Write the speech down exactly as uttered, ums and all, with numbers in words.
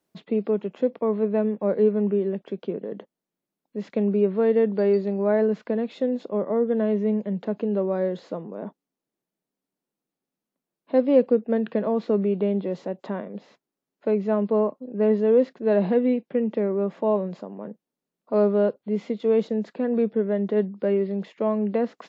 people to trip over them or even be electrocuted. This can be avoided by using wireless connections or organizing and tucking the wires somewhere. Heavy equipment can also be dangerous at times. For example, there is a risk that a heavy printer will fall on someone. However, these situations can be prevented by using strong desks